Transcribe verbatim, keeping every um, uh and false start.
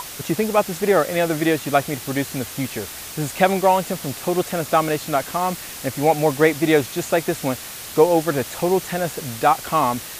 what you think about this video or any other videos you'd like me to produce in the future. This is Kevin Garlington from Total Tennis Domination dot com, and if you want more great videos just like this one, go over to Total Tennis dot com